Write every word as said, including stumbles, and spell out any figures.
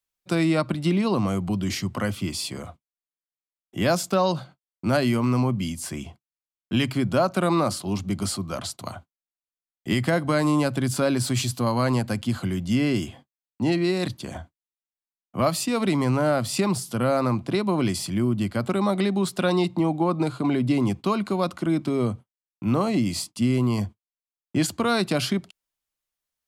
Это и определило мою будущую профессию. Я стал наемным убийцей, ликвидатором на службе государства. И как бы они ни отрицали существование таких людей, не верьте. Во все времена всем странам требовались люди, которые могли бы устранить неугодных им людей не только в открытую, но и из тени, исправить ошибки